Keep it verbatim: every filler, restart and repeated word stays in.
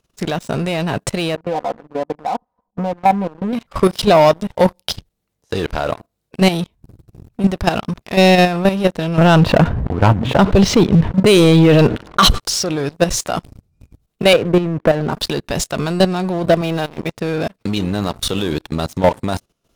till glassen. Det är den här tredelade bredglass med vanilj, choklad och... Säger du päron? Nej, inte päron. Eh, vad heter den orangea? Orange. Apelsin. Det är ju den absolut bästa. Nej, det är inte den absolut bästa, men den har goda minnen i mitt huvud. Minnen absolut, men smakmässigt